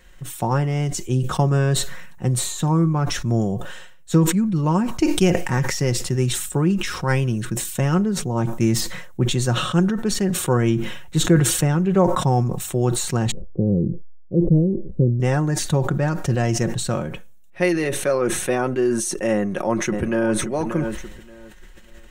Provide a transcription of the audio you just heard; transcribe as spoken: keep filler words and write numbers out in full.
finance, e-commerce, and so much more. So if you'd like to get access to these free trainings with founders like this, which is one hundred percent free, just go to founder.com forward slash free. Okay, so now let's talk about today's episode. Hey there, fellow founders and entrepreneurs. And entrepreneurs. Welcome.